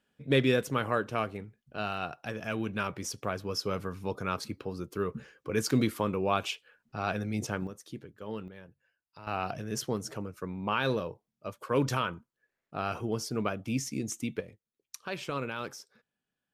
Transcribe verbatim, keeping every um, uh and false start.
maybe that's my heart talking. Uh, I, I would not be surprised whatsoever if Volkanovski pulls it through, but it's going to be fun to watch. Uh, in the meantime, let's keep it going, man. Uh, and this one's coming from Milo of Croton, uh, who wants to know about D C and Stipe. Hi, Sean and Alex.